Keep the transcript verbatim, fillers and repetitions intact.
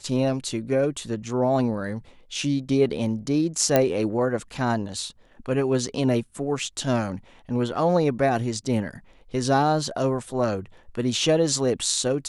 him to go to the drawing room, she did indeed say a word of kindness, but it was in a forced tone, and was only about his dinner. His eyes overflowed, but he shut his lips so